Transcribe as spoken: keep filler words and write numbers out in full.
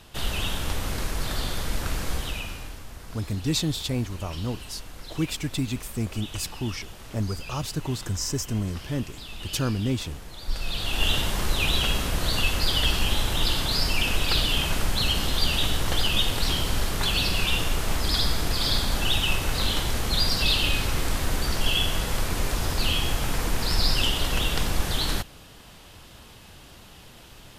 When conditions change without notice, quick strategic thinking is crucial. And with obstacles consistently impending, determination